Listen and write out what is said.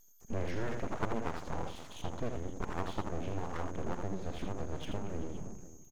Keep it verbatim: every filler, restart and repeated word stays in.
Les juges de première instance sont élus grâce au régime général de l'Organisation des Nations Unies.